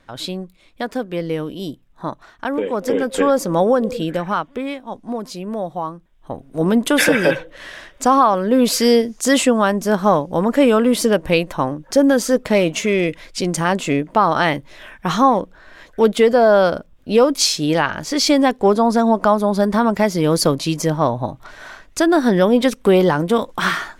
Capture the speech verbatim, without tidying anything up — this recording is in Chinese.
小心，要特别留意哈。啊，如果真的出了什么问题的话，别哦莫急莫慌。哦，我们就是找好律师咨询完之后，我们可以由律师的陪同，真的是可以去警察局报案。然后我觉得尤其啦，是现在国中生或高中生他们开始有手机之后，吼，真的很容易就是归狼就啊